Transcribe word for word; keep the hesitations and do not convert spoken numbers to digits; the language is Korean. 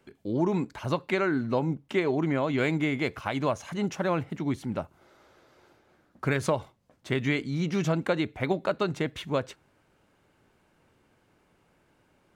오름 다섯 개를 넘게 오르며 여행객에게 가이드와 사진 촬영을 해주고 있습니다. 그래서 제주에 이 주 전까지 백옥 같던 제 피부가